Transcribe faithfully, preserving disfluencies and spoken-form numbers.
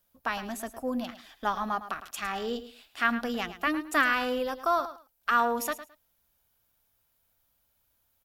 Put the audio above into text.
ไปเมื่อสักครู่เนี่ยลองเอามาปรับใช้ทำไปอย่างตั้งใจแล้วก็เอาสัก